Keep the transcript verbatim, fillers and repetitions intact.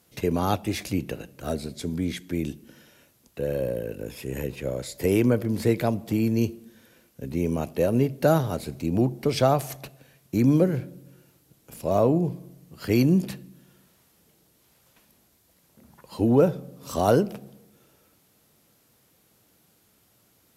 thematisch gliedert. Also zum Beispiel, das hat ja das Thema beim Segantini, die Maternità, also die Mutterschaft, immer Frau, Kind, Kuh, Kalb.